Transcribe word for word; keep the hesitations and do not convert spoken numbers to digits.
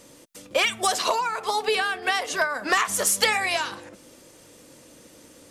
It was horrible beyond measure! Mass hysteria!